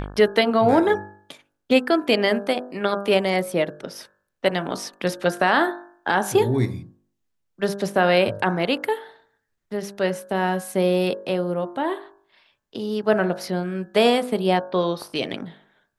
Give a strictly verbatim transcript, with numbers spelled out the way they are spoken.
Yo tengo Dale. una. ¿Qué continente no tiene desiertos? Tenemos respuesta A, Asia. Uy. Respuesta B, América. Respuesta C, Europa. Y bueno, la opción D sería todos tienen.